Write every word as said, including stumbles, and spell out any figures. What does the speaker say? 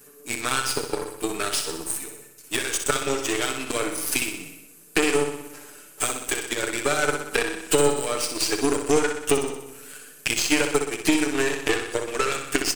y más oportuna solución. Ya estamos llegando al fin, pero antes de arribar del todo a su seguro puerto, quisiera permitirme el formular ante